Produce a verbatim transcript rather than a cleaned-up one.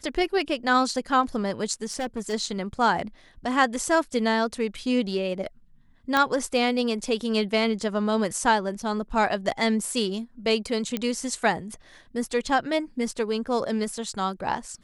Mister Pickwick acknowledged the compliment which the supposition implied, but had the self-denial to repudiate it. Notwithstanding and taking advantage of a moment's silence on the part of the M C, begged to introduce his friends, Mister Tupman, Mister Winkle, and Mister Snodgrass.